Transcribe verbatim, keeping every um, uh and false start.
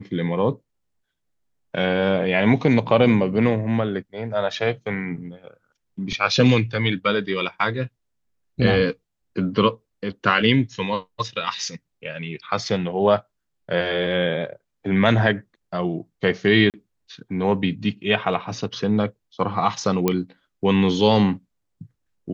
في الإمارات. آه يعني ممكن نقارن ما بينهم هما الاتنين. أنا شايف إن مش عشان منتمي لبلدي ولا حاجة. نعم. آه الدرا- التعليم في مصر أحسن، يعني حاسس إن هو آه المنهج أو كيفية إن هو بيديك إيه على حسب سنك بصراحة أحسن، وال والنظام